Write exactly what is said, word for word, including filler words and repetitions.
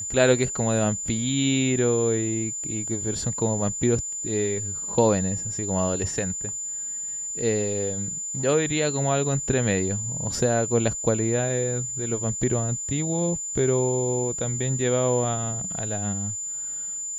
Claro que es como de vampiro y, y que pero son como vampiros eh, jóvenes, así como adolescentes. Eh, yo diría como algo entre medio, o sea, con las cualidades de los vampiros antiguos, pero también llevado a, a la,